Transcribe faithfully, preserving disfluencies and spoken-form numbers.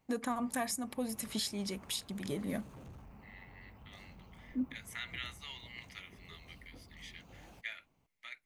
de tam tersine pozitif işleyecekmiş gibi geliyor. Ya sen biraz da olumlu tarafından bakıyorsun işe. Ya bak